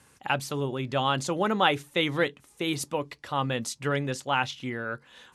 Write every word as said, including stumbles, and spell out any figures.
Absolutely, Don. So one of my favorite Facebook comments during this last year